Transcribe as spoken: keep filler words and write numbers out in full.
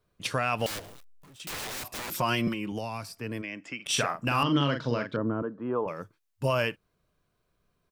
travel. She find me lost in an antique shop. Now, I'm not a collector. I'm not a dealer. But